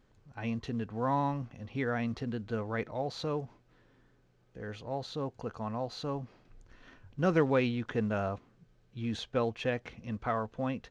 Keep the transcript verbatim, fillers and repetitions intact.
I intended wrong, and here I intended to write also. There's also, click on also. Another way you can uh, use spell check in PowerPoint